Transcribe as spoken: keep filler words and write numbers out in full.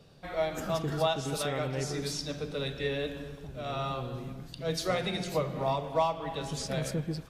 I'm, I'm blessed that I got to see the snippet that I did. Um, it's I think it's what Rob, Robbery does this.